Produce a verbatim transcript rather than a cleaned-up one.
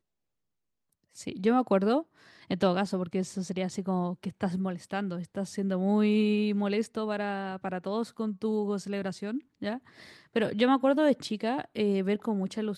Sí, yo me acuerdo, en todo caso, porque eso sería así como que estás molestando, estás siendo muy molesto para, para todos con tu celebración, ¿ya? Pero yo me acuerdo de chica eh, ver con mucha